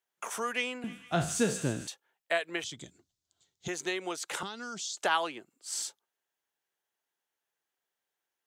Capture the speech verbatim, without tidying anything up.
recruiting assistant at Michigan. His name was Connor Stalions.